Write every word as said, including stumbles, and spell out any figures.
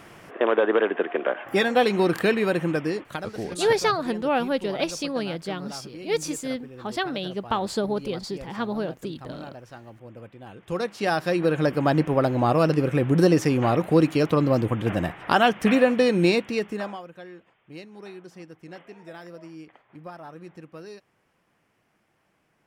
எமது அதிபர் எடுத்திருக்கின்றார். ஏனென்றால் இங்கு ஒரு கேள்வி வருகின்றது.因为像很多人会觉得，哎，新闻也这样写，因为其实好像每一个报社或电视台，他们会有自己的。தொடர்ச்சியாக இவர்களுக்கு மன்னிப்பு வழங்குமாறோ அல்லது இவர்களை விடுதலை செய்யுமாறோ கோரிக்கைகள் தொடர்ந்து வந்து கொண்டிருந்தன. ஆனால் திடீரென்று நேற்றைய தினம் அவர்கள் மேன்முறையீடு செய்த தினத்தில் ஜனாதிபதி இவ்வாறு அறிவித்திருப்பது